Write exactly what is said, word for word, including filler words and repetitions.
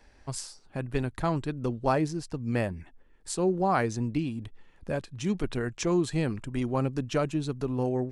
had been accounted the wisest of men, so wise indeed that Jupiter chose him to be one of the judges of the lower